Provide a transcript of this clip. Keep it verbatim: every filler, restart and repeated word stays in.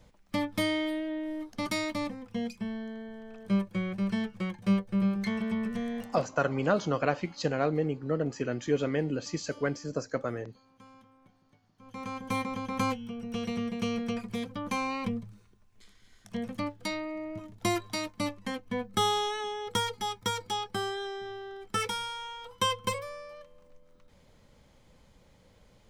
Els terminals no gràfics generalment ignoren silenciosament les sis seqüències d'escapament.